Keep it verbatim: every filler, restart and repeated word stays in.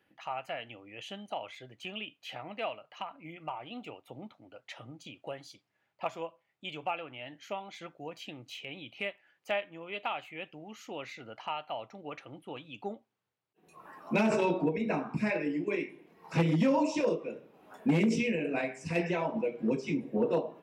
他在纽约深造时的经历，强调了他与马英九总统的承继关系。他说，一九八六年双十国庆前一天，在纽约大学读硕士的他到中国城做义工。那时候国民党派了一位很优秀的年轻人来参加我们的国庆活动。